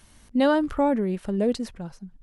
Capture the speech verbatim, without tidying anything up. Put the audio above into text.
No embroidery for lotus blossom.